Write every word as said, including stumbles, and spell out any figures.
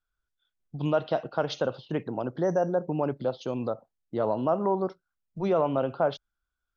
Bunlar ka- karşı tarafı sürekli manipüle ederler. Bu manipülasyon da yalanlarla olur. Bu yalanların karşı